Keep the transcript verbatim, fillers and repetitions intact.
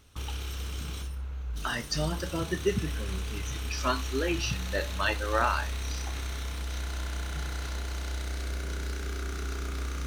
I thought about the difficulties in translation that might arise.